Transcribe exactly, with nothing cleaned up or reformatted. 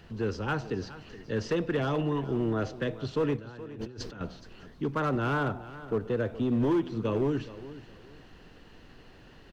desastres, é, sempre há uma, um aspecto solidário dos estados. E o Paraná, por ter aqui muitos gaúchos,